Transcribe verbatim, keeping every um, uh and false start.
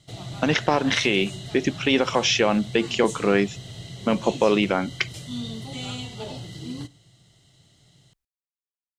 Yn eich barn chi, beth yw prif achosion beichiogrwydd mewn pobl ifanc?